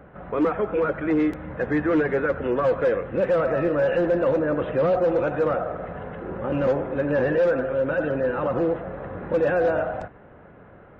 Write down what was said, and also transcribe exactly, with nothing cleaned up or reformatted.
وما حكم أكله؟ أفيدونا جزاكم الله خيرا. ذكر كثير من العلم أنه من المسكرات والمخدرات، وأنه لأن أهل العلم من عرفوه، ولهذا